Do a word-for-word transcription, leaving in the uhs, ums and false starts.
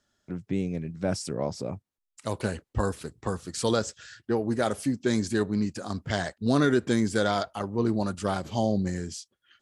of being an investor also. Okay, perfect, perfect. So let's, you know, we got a few things there we need to unpack. One of the things that I, I really want to drive home is